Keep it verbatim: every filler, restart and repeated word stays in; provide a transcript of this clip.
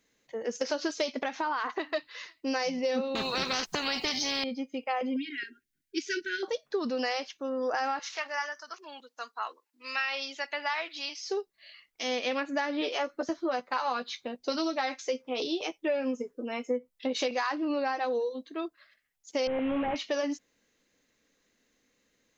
Eu sou suspeita pra falar, mas eu, eu gosto muito de, de ficar admirando. E São Paulo tem tudo, né? Tipo, eu acho que agrada a todo mundo, São Paulo. Mas, apesar disso, é, é uma cidade, é o que você falou, é caótica. Todo lugar que você quer ir é trânsito, né? Você, pra chegar de um lugar ao outro, você não mexe pela distância.